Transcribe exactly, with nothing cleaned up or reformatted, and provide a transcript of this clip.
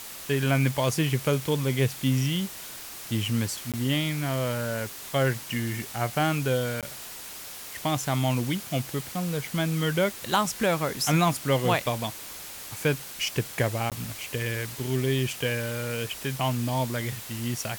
L'année passée, j'ai fait le tour de la Gaspésie. Et je me souviens, euh, proche du... Avant de... Je pense à Mont-Louis, on peut prendre le chemin de Murdoch. L'Anse-Pleureuse. Ah, l'Anse-Pleureuse, ouais. Pardon. En fait, j'étais plus capable. J'étais brûlé, j'étais j'étais dans le nord de la Gaspésie, ça